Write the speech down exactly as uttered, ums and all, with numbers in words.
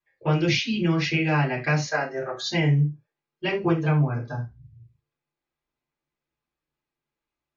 Cuando Gino llega a la casa de Roxanne, la encuentra muerta.